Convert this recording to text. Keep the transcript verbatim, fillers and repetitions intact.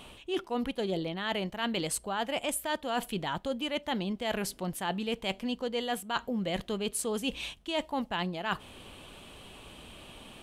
Il compito di allenare entrambe le squadre è stato affidato direttamente al responsabile tecnico della S B A, Umberto Vezzosi, che accompagnerà